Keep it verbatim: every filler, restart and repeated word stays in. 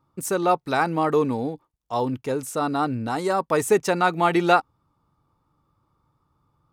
ಒಂದ್ಸಲ ಪ್ಲಾನ್ ಮಾಡೋನು ಅವ್ನ್ ಕೆಲ್ಸನ ನಯಾಪೈಸೆ ಚೆನ್ನಾಗ್ ಮಾಡಿಲ್ಲ.